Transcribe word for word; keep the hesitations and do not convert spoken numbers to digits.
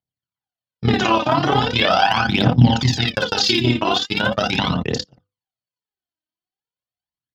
Mentre la fam remetia a ràbia, molts districtes de Siri i Palestina patien una pesta.